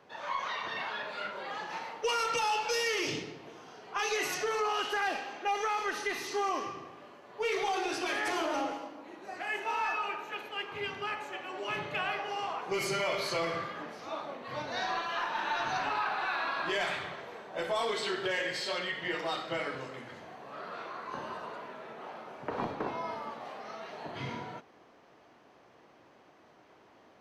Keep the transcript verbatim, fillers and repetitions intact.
What about me? I get screwed all the time. Now Roberts get screwed. We won this like two. Hey, Milo, it's just like the election. The white guy won. Listen up, son. Yeah, if I was your daddy's son, you'd be a lot better looking.